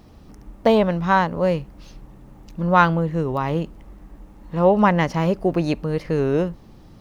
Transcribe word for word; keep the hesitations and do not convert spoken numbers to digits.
เต้มันพลาดเว้ยมันวางมือถือไว้แล้วมันอ่ะใช้ให้กูไปหยิบมือถือ